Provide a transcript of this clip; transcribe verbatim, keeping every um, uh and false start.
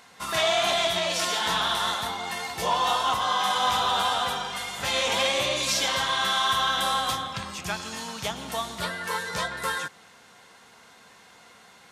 飞翔，我飞翔，去抓住阳光。